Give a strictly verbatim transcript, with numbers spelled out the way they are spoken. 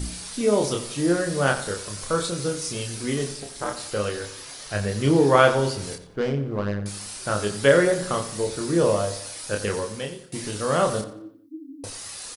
Peals of jeering laughter from persons unseen greeted TikTok's failure, and the new arrivals in this strange land found it very uncomfortable to realize that there were many creatures around them